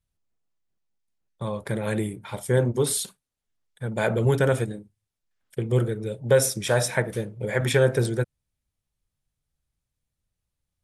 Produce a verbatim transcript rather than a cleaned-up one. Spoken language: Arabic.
اه كان عليه حرفيا، بص، ب- بموت انا في ال- في البرجر ده، بس مش عايز حاجه تاني، ما بحبش انا التزويدات.